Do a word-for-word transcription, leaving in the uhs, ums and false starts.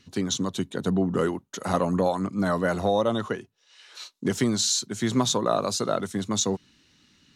Någonting som jag tycker att jag borde ha gjort häromdagen när jag väl har energi. Det finns, det finns massor att lära sig där. Det finns massor